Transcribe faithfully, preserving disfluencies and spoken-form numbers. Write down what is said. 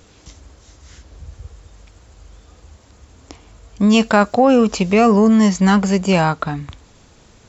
не какой у тебя лунный знак зодиака